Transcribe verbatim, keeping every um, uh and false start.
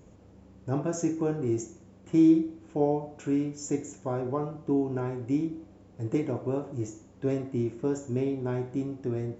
number sequence is T four three six five one two nine D and date of birth is twenty first May nineteen twenty